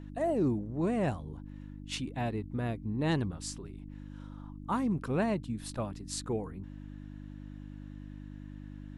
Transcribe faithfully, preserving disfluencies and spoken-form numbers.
"Oh, well," she added magnanimously, "I'm glad you've started scoring.